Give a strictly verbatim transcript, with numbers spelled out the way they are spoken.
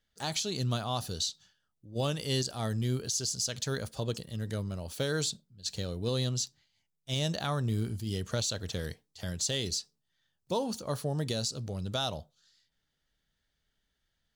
actually in my office. One is our new Assistant Secretary of Public and Intergovernmental Affairs, Miz Kayla Williams, and our new V A Press Secretary, Terrence Hayes. Both are former guests of Born the Battle.